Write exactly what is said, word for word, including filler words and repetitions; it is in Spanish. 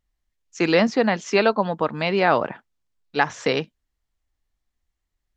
Silencio en el cielo como por media hora. La C.